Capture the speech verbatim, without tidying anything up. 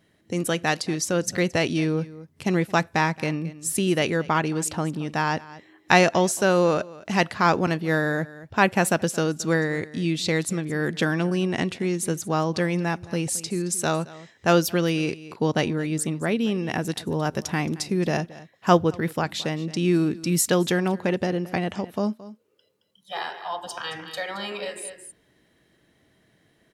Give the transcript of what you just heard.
things like that too. So it's great that you can reflect back and see that your body was telling you that. I also had caught one of your podcast episodes where you shared some of your journaling entries as well during that place too. So that was really cool that you were using writing as a tool at the time too to help with reflection. Do you do you still journal quite a bit and find it helpful? Yeah, all the time. Journaling is